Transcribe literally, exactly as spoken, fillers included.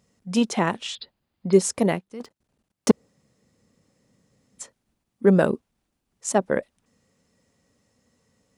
detached, disconnected, remote, separate.